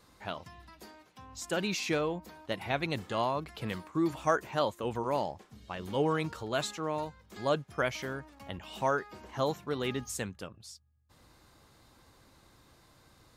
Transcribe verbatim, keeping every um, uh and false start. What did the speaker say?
health. Studies show that having a dog can improve heart health overall by lowering cholesterol, blood pressure, and heart health-related symptoms.